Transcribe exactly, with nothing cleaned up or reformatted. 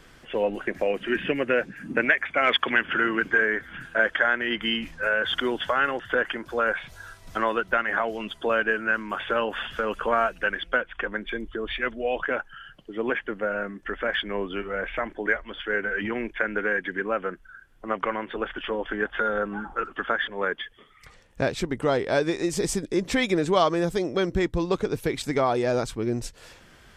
So looking forward to it. Some of the, the next stars coming through with the uh, Carnegie uh, Schools finals taking place. I know that Danny Howland's played in them, myself, Phil Clark, Dennis Betts, Kevin Sinfield, Chev Walker. There's a list of um, professionals who uh, sampled the atmosphere at a young, tender age of eleven, and have gone on to lift the trophy at, um, at the professional age. Uh, it should be great. Uh, it's, it's intriguing as well. I mean, I think when people look at the fixture, they go, oh, yeah, that's Wigan's.